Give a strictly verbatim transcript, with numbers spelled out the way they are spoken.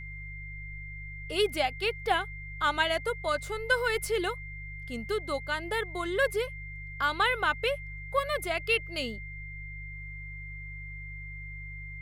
এই জ্যাকেটটা আমার এত পছন্দ হয়েছিল কিন্তু দোকানদার বলল যে আমার মাপে কোনও জ্যাকেট নেই।